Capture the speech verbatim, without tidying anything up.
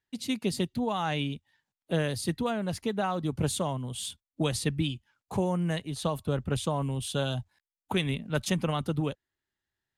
dici che se tu hai eh, se tu hai una scheda audio Presonus U S B con il software Presonus, eh, quindi la centonovantadue